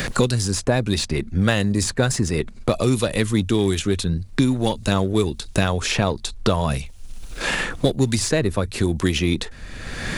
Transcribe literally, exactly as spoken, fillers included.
God has established it, man discusses it, but over every door is written, do what thou wilt, thou shalt die. What will be said if I kill Brigitte?